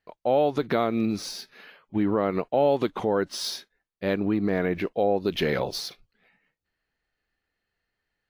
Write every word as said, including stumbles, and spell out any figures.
all the guns, we run all the courts, and we manage all the jails.